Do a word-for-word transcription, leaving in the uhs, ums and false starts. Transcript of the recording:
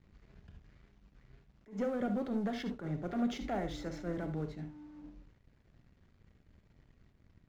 Ты делай работу над ошибками, потом отчитаешься о своей работе.